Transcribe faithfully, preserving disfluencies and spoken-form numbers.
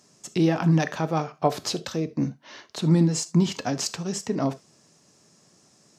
eher undercover aufzutreten, zumindest nicht als Touristin auf.